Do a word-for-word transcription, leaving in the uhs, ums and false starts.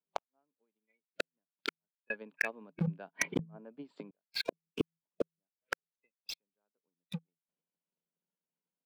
ꯑꯉꯥꯡ ꯑꯣꯏꯔꯤꯉꯩ ꯏꯂꯚꯦꯟ ꯀꯥꯕ ꯃꯇꯝꯗ ꯏꯃꯥꯟꯅꯕꯤꯁꯤꯡꯒ